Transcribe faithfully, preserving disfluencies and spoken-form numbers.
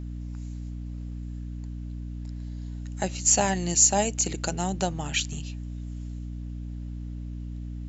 официальный сайт телеканал домашний